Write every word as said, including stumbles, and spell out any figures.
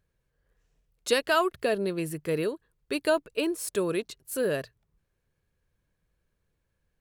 Check out کرنہٕ وِزِ کٔرِو 'پک اپ ان سٹورٕچ' ژٲر۔